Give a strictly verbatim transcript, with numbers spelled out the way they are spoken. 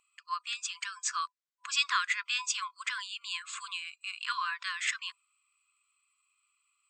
国边境政策不仅导致边境无证移民妇女与幼儿的生命